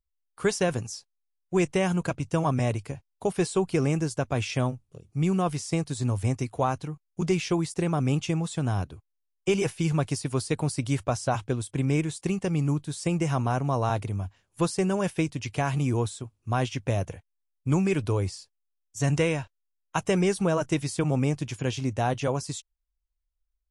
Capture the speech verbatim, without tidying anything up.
Chris Evans, o eterno Capitão América, confessou que Lendas da Paixão, mil novecentos e noventa e quatro, o deixou extremamente emocionado. Ele afirma que se você conseguir passar pelos primeiros trinta minutos sem derramar uma lágrima, você não é feito de carne e osso, mas de pedra. Número dois. Zendaya. Até mesmo ela teve seu momento de fragilidade ao assistir